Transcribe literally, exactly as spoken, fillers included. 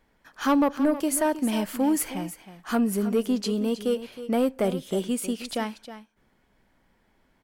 हम अपनों के साथ महफूज हैं, हम जिंदगी जीने के नए तरीके ही सीख जाएं।